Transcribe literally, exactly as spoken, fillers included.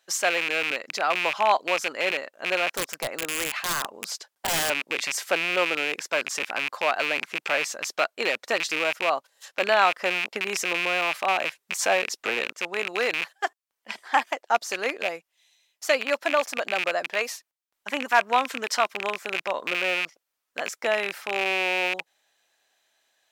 selling them that um, my heart wasn't in it, and then I thought of getting them rehoused, um, which is phenomenally expensive and quite a lengthy process, but you know, potentially worthwhile. But now I can can use them on my R five, so it's brilliant. It's a win-win. Absolutely. So your penultimate number then, please. I think I've had one from the top and one from the bottom, and then let's go for